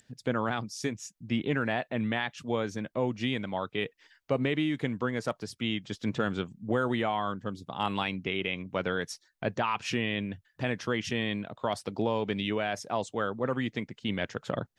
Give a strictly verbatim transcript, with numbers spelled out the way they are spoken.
It's been around since the internet, and Match was an O G in the market. But maybe you can bring us up to speed just in terms of where we are in terms of online dating, whether it's adoption, penetration across the globe in the U S, elsewhere, whatever you think the key metrics are.